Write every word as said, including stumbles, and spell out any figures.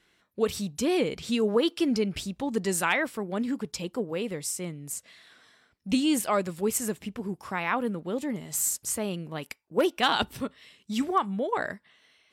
What he did, he awakened in people the desire for one who could take away their sins. These are the voices of people who cry out in the wilderness, saying, like, wake up, you want more.